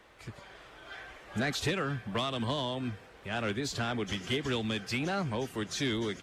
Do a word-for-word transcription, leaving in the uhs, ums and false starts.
Next hitter brought him home. The honor this time would be Gabriel Medina, oh for two.